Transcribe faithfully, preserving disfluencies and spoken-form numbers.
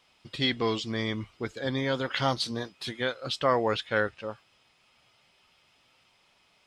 Tebow's name with any other consonant to get a Star Wars character.